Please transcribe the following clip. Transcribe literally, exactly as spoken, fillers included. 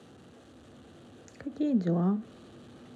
какие дела